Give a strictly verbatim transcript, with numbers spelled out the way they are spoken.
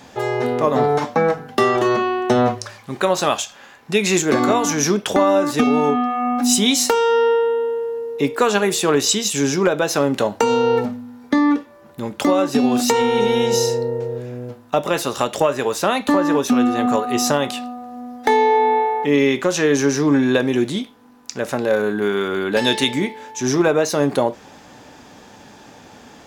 Pardon. Donc comment ça marche? Dès que j'ai joué l'accord, je joue trois, zéro, six. Et quand j'arrive sur le six, je joue la basse en même temps. Donc trois, zéro, six. Après, ça sera trois, zéro, cinq. trois, zéro sur la deuxième corde et cinq. Et quand je, je joue la mélodie, la fin de la, le, la note aiguë, je joue la basse en même temps.